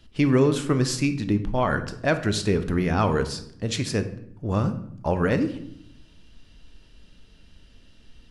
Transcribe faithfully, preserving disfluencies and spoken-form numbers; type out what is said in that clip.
He rose from his seat to depart after a stay of three hours, and she said, "What? Already?"